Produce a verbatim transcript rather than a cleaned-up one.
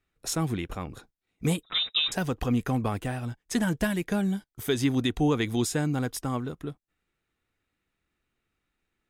sans vous les prendre. Mais, ça, votre premier compte bancaire, tu sais, dans le temps à l'école, là, vous faisiez vos dépôts avec vos scènes dans la petite enveloppe, là.